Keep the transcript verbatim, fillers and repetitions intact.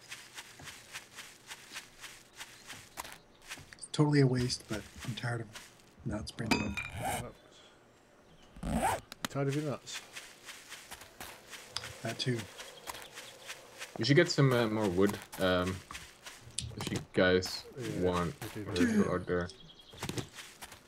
Totally a waste, but I'm tired of nuts bringing them. Tired of your nuts? That too. We should get some uh, more wood. Um, if you guys yeah, want to order.